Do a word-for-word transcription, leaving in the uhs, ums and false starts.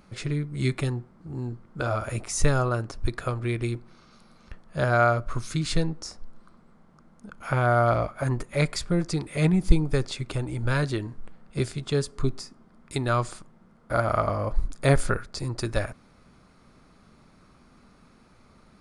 Actually, you can uh, excel and become really uh, proficient uh, and expert in anything that you can imagine if you just put enough uh, effort into that.